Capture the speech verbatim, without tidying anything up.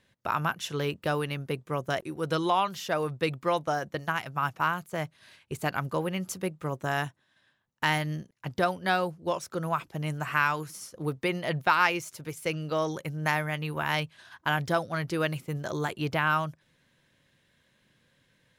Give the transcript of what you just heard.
but I'm actually going in Big Brother. It was the launch show of Big Brother the night of my party. He said, I'm going into Big Brother and I don't know what's going to happen in the house. We've been advised to be single in there anyway, and I don't want to do anything that'll let you down.